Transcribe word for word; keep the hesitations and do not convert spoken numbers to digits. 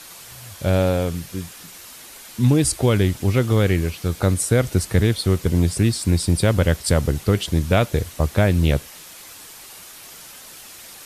Мы с Колей уже говорили, что концерты, скорее всего, перенеслись на сентябрь-октябрь. Точной даты пока нет.